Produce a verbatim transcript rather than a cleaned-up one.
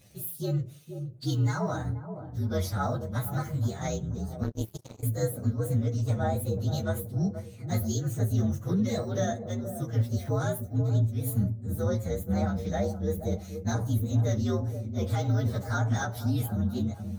bisschen genauer drüber schaut, was machen die eigentlich und wie sicher ist das und wo sind möglicherweise Dinge, was du als Lebensversicherungskunde oder wenn du es zukünftig vorhast, unbedingt wissen solltest. Naja, und vielleicht wirst du nach diesem Interview äh, keinen neuen Vertrag mehr abschließen und den